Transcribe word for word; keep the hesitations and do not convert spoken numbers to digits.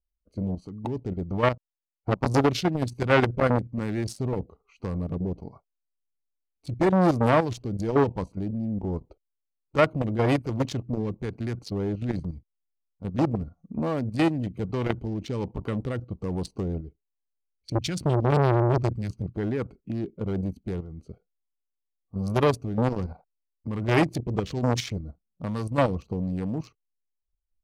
тянулся год или два, а по завершению стирали память на весь срок, что она работала. Теперь не знала, что делала последний год. Так Маргарита вычеркнула пять лет своей жизни. Обидно, но деньги, которые получала по контракту, того стоили. Сейчас могла работать несколько лет и родить первенца. «Здравствуй, милая». Маргарите подошел мужчина. Она знала, что он ее муж,